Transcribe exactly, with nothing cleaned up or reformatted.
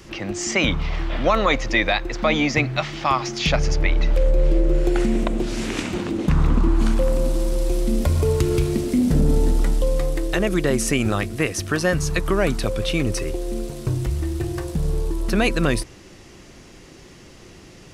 can see. One way to do that is by using a fast shutter speed. An everyday scene like this presents a great opportunity. To make the most